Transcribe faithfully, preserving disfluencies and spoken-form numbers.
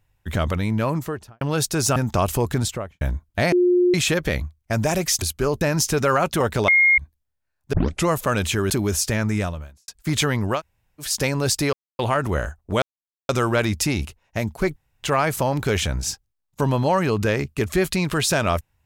company known for timeless design and thoughtful construction and shipping, and that extends built-ins to their outdoor collection. The outdoor furniture is to withstand the elements, featuring rough stainless steel hardware, weather-ready teak, and quick-dry foam cushions. For Memorial Day, get fifteen percent off